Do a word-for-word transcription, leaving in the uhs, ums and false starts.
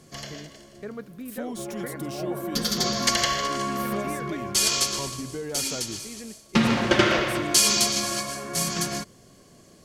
Hit him with the beat. Full streets to show face. First day of the burial service.